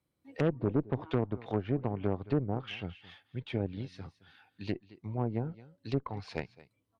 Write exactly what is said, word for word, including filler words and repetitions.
aide les porteurs de projets dans leur démarche, mutualise les moyens, les conseils.